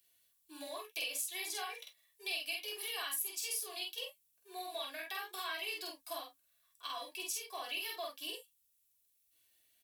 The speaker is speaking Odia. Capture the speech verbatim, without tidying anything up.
ମୋ ଟେଷ୍ଟ ରେଜଲ୍ଟ ନେଗେଟିଭରେ ଆସିଛି ଶୁଣିକି ମୋ ମନଟା ଭାରି ଦୁଃଖ। ଆଉ କିଛି କରିହେବ କି?